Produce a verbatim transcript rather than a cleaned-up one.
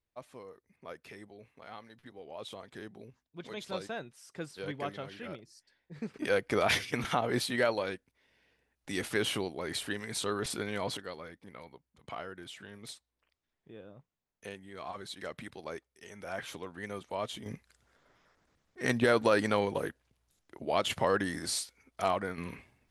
off of like cable, like how many people watch on cable, Which makes which no like sense because yeah, we 'cause, watch you know on you got Streameast. yeah, because I can obviously you got like the official like streaming service, and you also got like you know the, the pirated streams, Yeah. and you know obviously you got people like in the actual arenas watching, and you have like you know like watch parties out in